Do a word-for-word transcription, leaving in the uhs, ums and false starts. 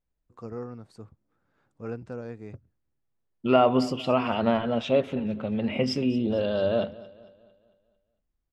قرروا نفسهم، ولا انت رأيك ايه؟ لا بص، بصراحة أنا أنا شايف إن كان من حيث ال-